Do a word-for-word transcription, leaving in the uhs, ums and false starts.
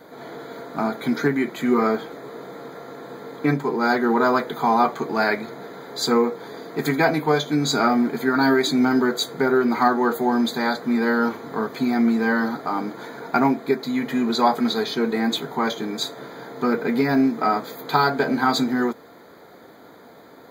uh, contribute to uh, input lag, or what I like to call output lag. So if you've got any questions, um, if you're an iRacing member, it's better in the hardware forums to ask me there or P M me there. Um, I don't get to YouTube as often as I should to answer questions. But again, uh, Todd Bettenhausen here with